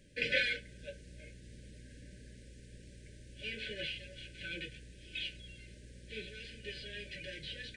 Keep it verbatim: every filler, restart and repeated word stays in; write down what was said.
Handful of shells found at the beach. These wasn't designed to digest